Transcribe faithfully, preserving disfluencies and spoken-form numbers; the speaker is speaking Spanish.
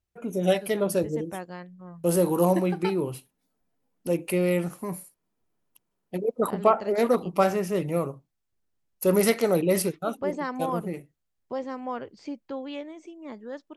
Porque usted sabe que los Usualmente se seguros, pagan, no, los seguros son muy vivos. Hay que ver. A mí me la preocupa, a letra mí me preocupa chiquita. ese señor. Usted me dice que no hay lesionados, pero Pues ¿por qué carro amor, se- pues amor, si tú vienes y me ayudas,